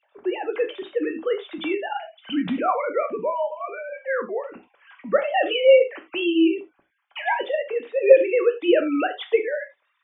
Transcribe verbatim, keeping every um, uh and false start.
We have a good system in place to do that. We do not want to drop the ball on the airborne. Right, I mean, it could be tragic if, I mean, it would be a much bigger